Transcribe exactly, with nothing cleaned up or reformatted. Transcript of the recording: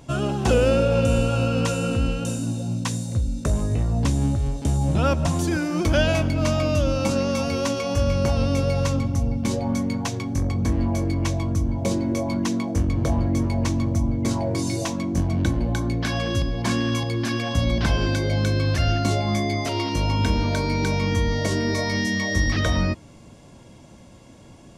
Up to heaven.